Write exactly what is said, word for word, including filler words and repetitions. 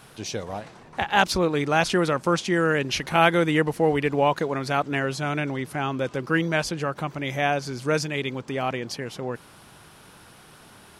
the show, right? Absolutely. Last year was our first year in Chicago. The year before we did Walk It when I was out in Arizona, and we found that the green message our company has is resonating with the audience here. So we're